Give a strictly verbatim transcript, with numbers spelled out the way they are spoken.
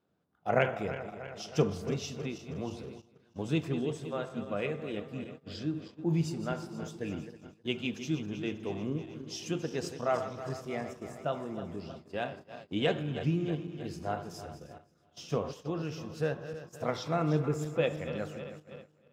ракети, щоб знищити музей. Музей філософа і поета, який жив у вісімнадцятому столітті, який вчив людей тому, що таке справжнє християнське ставлення до життя і як людині пізнати себе. Що ж, схоже, що це страшна небезпека для суспільства.